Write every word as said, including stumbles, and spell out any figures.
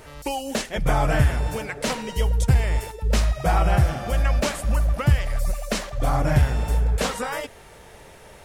Fool and bow down when I come to your town. Bow down when I'm Westwood bound. Bow down.